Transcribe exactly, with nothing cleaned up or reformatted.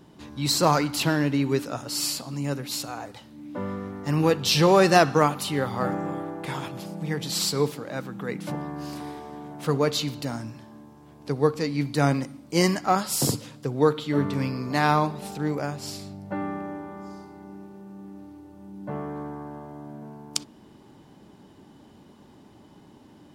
You saw eternity with us on the other side. And what joy that brought to your heart, Lord. God, we are just so forever grateful for what you've done. The work that you've done in us, the work you are doing now through us.